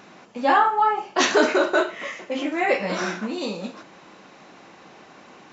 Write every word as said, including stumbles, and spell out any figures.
Yeah, why? You should wear it when you're with me.